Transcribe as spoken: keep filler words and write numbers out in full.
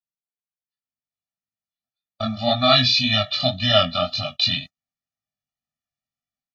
Anfonais i atodiad atat ti.